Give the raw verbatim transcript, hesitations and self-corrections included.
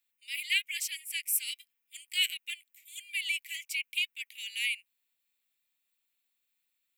महिला प्रशंसक सब हुनका अपन खून में लिखल चिट्ठी पठौलनि।